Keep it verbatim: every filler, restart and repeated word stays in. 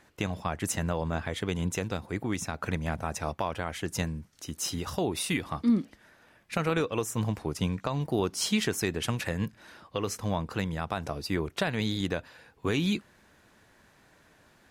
电话之前呢，我们还是为您简短回顾一下克里米亚大桥爆炸事件及其后续哈。嗯，上周六，俄罗斯总统普京刚过七十岁的生辰，俄罗斯通往克里米亚半岛具有战略意义的唯一